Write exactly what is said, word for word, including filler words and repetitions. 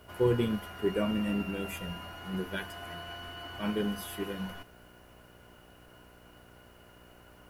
According to predominant notion in the Vatican, condoms shouldn't